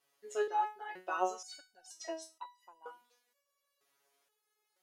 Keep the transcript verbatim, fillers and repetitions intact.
den Soldaten einen Basis-Fitness-Test abverlangt.